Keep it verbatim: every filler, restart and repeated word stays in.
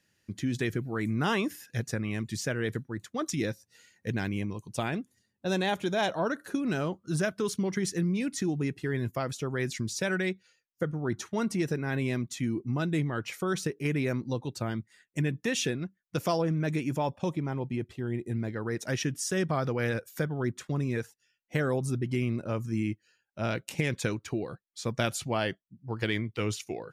Tuesday, February ninth at ten a.m. to Saturday, February twentieth at nine a.m. local time. And then after that, Articuno, Zapdos, Moltres, and Mewtwo will be appearing in five-star raids from Saturday, February twentieth at nine a.m. to Monday, March first at eight a.m. local time. In addition, the following Mega Evolved Pokemon will be appearing in Mega Raids. I should say, by the way, that February twentieth heralds the beginning of the uh, Kanto tour. So that's why we're getting those four.